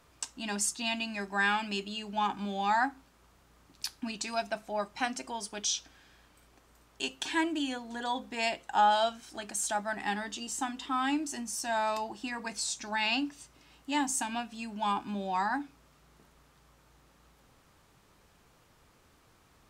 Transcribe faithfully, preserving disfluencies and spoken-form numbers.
you know, standing your ground. Maybe you want more. We do have the Four of Pentacles, which it can be a little bit of like a stubborn energy sometimes. And so here with Strength, yeah, some of you want more.